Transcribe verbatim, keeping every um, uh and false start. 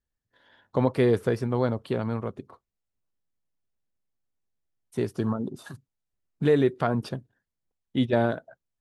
Como que está diciendo, bueno, quédame un ratico. Sí, estoy mal. Le, le pancha. Y ya.